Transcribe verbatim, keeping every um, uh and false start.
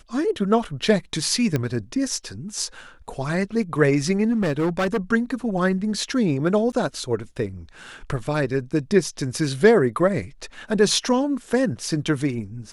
I do not object to see them at a distance, quietly grazing in a meadow by the brink of a winding stream, and all that sort of thing, provided the distance is very great, and a strong fence intervenes.